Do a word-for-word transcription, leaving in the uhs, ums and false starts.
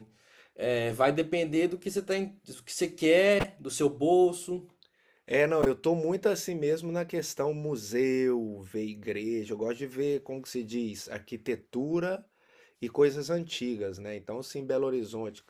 É, vai depender do que você tá, em- do que você quer, do seu bolso. É, não, eu tô muito assim mesmo na questão museu, ver igreja. Eu gosto de ver, como que se diz, arquitetura e coisas antigas, né? Então, se em Belo Horizonte,